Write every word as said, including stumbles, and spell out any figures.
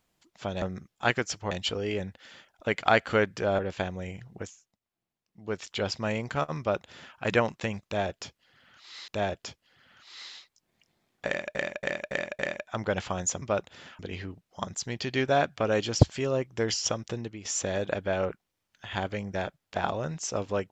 Um, I could support financially, and like I could uh, start a family with with just my income, but I don't think that that uh, uh, I'm going to find some, but somebody who wants me to do that. But I just feel like there's something to be said about having that balance of like